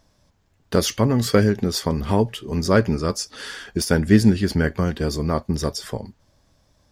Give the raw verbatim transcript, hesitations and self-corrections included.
Das Spannungsverhältnis von Haupt- und Seitensatz ist ein wesentliches Merkmal der Sonatensatzform.